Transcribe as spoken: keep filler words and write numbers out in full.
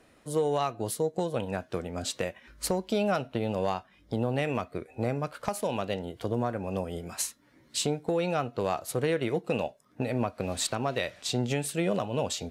構造はご層構造になっておりまして、早期胃がんというのは胃の粘膜、粘膜下層までにとどまるものを言います。進行胃がんとはそれより奥の粘膜の下まで浸潤するようなものを進